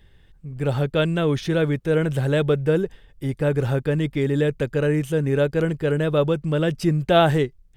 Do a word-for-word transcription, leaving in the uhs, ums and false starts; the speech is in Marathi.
ग्राहकांना उशिरा वितरण झाल्याबद्दल एका ग्राहकाने केलेल्या तक्रारीचं निराकरण करण्याबाबत मला चिंता आहे.